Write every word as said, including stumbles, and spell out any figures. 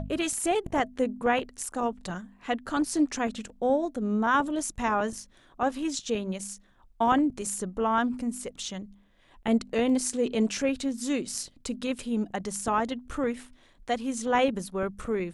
It is said that the great sculptor had concentrated all the marvellous powers of his genius on this sublime conception, and earnestly entreated Zeus to give him a decided proof that his labours were approved.